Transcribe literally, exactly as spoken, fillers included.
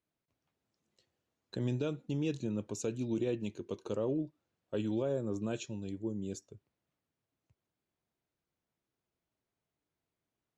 Комендант немедленно посадил урядника под караул, а Юлая назначил на его место.